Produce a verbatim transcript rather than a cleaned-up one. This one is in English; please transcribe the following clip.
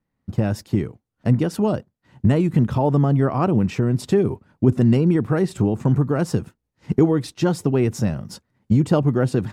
Podcast Q. And guess what? Now you can call them on your auto insurance too with the Name Your Price tool from Progressive. It works just the way it sounds. You tell Progressive